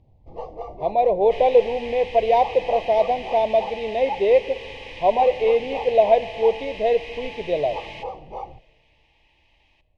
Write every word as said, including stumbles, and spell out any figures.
हमर hotel room में पर्याप्त प्रसाधन सामग्री नहीं देख हमर एड़ीक लहर चोटी धरि फूकि देलक।